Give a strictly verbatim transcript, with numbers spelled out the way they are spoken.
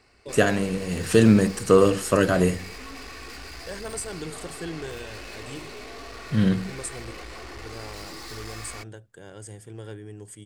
يعني فيلم تقدر تتفرج عليه. احنا مثلا بنختار فيلم آه، قديم. امم. يكون مثلا بيبقى كوميديا، مثلا عندك آه، زي فيلم غبي منه فيه.